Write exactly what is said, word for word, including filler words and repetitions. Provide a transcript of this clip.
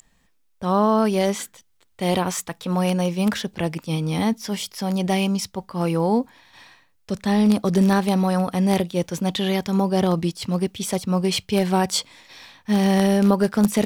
To jest teraz takie moje największe pragnienie, coś, co nie daje mi spokoju, totalnie odnawia moją energię, to znaczy, że ja to mogę robić, mogę pisać, mogę śpiewać, yy, mogę koncertować,